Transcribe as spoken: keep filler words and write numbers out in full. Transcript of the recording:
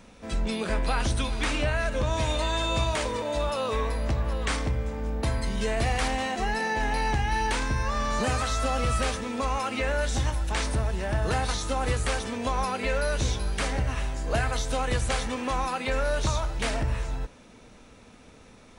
Rapaz do piano, yeah. Leva as histórias, as memórias, leva as histórias, as memórias, leva as histórias, as memórias.